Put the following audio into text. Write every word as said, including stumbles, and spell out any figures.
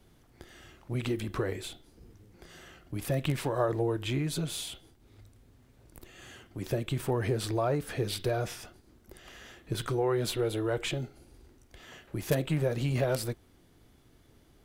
We give you praise. We thank you for our Lord Jesus. We thank you for his life, his death, his glorious resurrection. We thank you that he has the